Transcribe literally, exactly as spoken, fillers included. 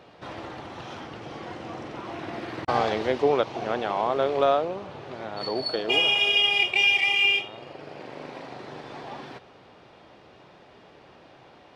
À, những cái cuốn lịch nhỏ nhỏ lớn lớn à, đủ kiểu.